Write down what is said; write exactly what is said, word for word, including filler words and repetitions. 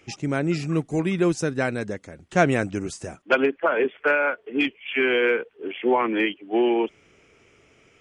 نیشتیمانی ژنوکۆڵی لەو سەردانە دەکەن کامیان دروستە؟ دەڵێت تا ئێستا هیچ ژوانێک بۆ